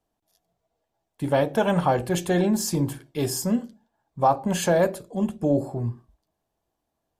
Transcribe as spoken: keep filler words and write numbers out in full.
Die weiteren Haltestellen sind Essen, Wattenscheid und Bochum.